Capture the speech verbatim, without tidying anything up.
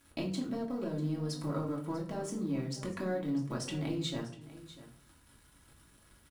Ancient Babylonia was for over four thousand years the Garden of Western Asia.